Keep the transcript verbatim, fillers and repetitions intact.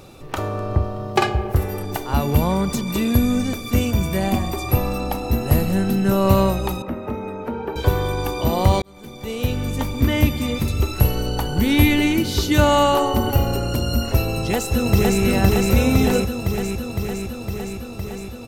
I want to do the things that let her know, all of the things that make it really show, just the way I feel.